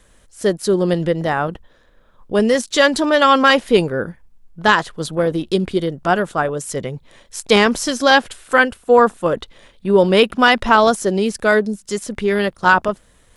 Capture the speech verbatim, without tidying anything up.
said Suleiman bin Daud. "When this gentleman on my finger," that was where the impudent butterfly was sitting, "stamps his left front forefoot, you will make my palace and these gardens disappear in a clap of